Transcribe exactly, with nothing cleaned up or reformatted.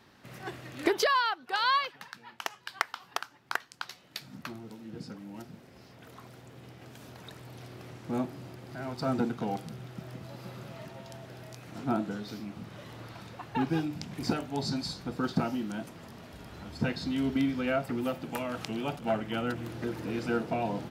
Good job, Guy! No, I don't need this anymore. Well, now it's on to Nicole. Not embarrassing you. We've been inseparable since the first time we met. I was texting you immediately after we left the bar, but we left the bar together, the days there to follow.